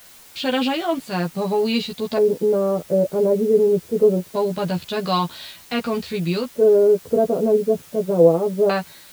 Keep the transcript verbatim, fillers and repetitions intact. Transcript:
przerażające. Powołuje się tutaj na analizę niemieckiego zespołu badawczego Econtribute, która to analiza wskazała, że